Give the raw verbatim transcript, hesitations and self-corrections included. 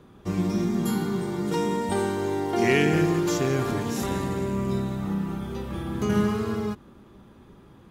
It's everything.